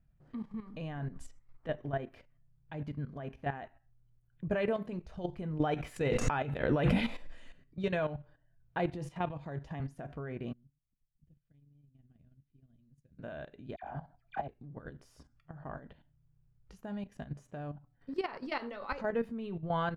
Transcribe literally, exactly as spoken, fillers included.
Mm-hmm. And that, like, I didn't like that. But I don't think Tolkien likes it either. Like, you know, I just have a hard time separating the framing and my own feelings. And the, yeah, I, words are hard. Does that make sense, though? Yeah, yeah, no. I... Part of me wants